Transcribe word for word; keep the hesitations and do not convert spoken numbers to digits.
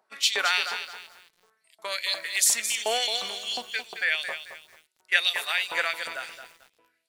tirar esse mioma no útero dela e ela vai engravidar.